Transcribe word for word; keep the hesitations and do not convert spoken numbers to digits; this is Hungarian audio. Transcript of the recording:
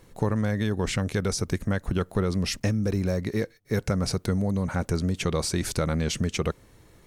Akkor meg jogosan kérdezhetik meg, hogy akkor ez most emberileg értelmezhető módon, hát ez micsoda szívtelen és micsoda